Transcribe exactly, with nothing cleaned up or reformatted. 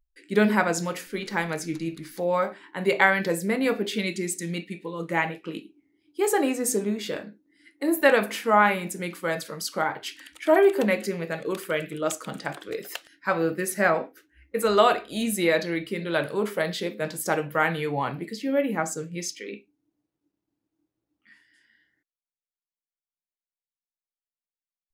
You don't have as much free time as you did before, and there aren't as many opportunities to meet people organically. Here's an easy solution. Instead of trying to make friends from scratch, try reconnecting with an old friend you lost contact with. How will this help? It's a lot easier to rekindle an old friendship than to start a brand new one because you already have some history.